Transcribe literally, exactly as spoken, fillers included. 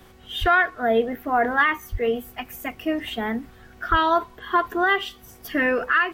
Shortly before the last street's execution, Cole published two